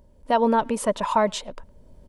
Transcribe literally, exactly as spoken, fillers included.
That will not be such a hardship.